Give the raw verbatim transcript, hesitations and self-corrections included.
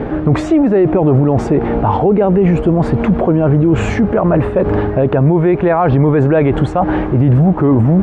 Donc si vous avez peur de vous lancer, bah regardez justement ces toutes premières vidéos super mal faites avec un mauvais éclairage, des mauvaises blagues et tout ça, et dites-vous que vous,